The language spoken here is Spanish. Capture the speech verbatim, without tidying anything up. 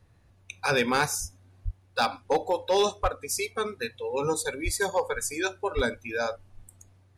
Además, tampoco todos participan de todos los servicios ofrecidos por la entidad.